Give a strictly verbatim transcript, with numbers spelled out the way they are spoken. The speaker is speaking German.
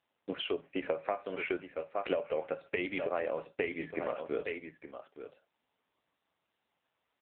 Schutz die Verfassung, schützt die Verfassung, glaubt auch, dass Babybrei aus Babys gemacht wird. Babys gemacht wird.